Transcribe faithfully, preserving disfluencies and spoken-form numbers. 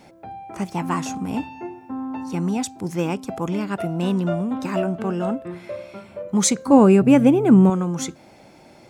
Θα διαβάσουμε για μια σπουδαία και πολύ αγαπημένη μου και άλλων πολλών μουσικό, η οποία δεν είναι μόνο μουσικό.